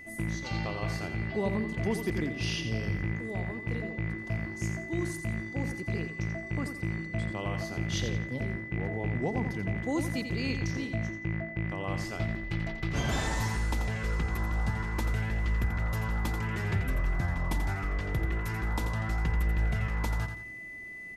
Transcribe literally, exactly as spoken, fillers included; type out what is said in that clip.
U ovom trenutku. Pusti priču. U ovom trenutku. Pusti. Pusti priču. Pusti priču. Talasaj. Šetnja. U ovom, u ovom trenutku. Pusti priču. Talasaj.